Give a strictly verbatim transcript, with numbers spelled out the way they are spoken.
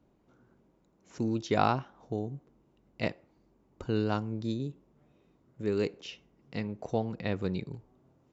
Thuja Home At Pelangi Village and Kwong Avenue